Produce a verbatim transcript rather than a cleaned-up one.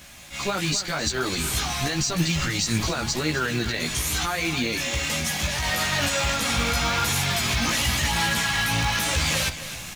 Cloudy skies early, then some decrease in clouds later in the day. High eighty-eight.